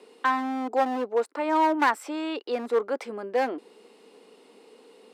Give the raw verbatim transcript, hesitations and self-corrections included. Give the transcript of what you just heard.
आं गमनि बस्थायाव मासे एनजर गोथै मोनदों।